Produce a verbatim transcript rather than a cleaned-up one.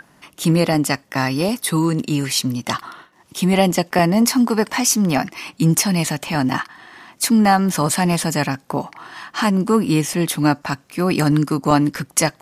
김혜란 작가의 좋은 이웃입니다. 김혜란 작가는 천구백팔십 년 인천에서 태어나 충남 서산에서 자랐고 한국예술종합학교 연극원 극작